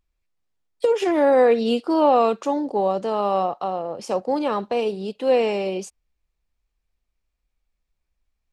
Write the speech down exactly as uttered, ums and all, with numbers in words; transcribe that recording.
就是一个中国的，呃，小姑娘被一对